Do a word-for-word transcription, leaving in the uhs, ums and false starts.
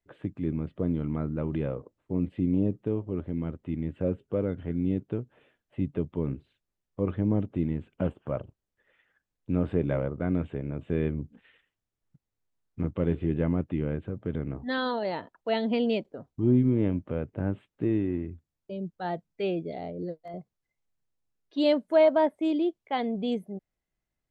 ciclismo español más laureado. Fonsi Nieto, Jorge Martínez Aspar, Ángel Nieto, Cito Pons. Jorge Martínez Aspar. No sé, la verdad no sé, no sé. Me pareció llamativa esa, pero no. No, vea, fue Ángel Nieto. Uy, me empataste. Empaté ya. el- ¿Quién fue Vasily Kandinski?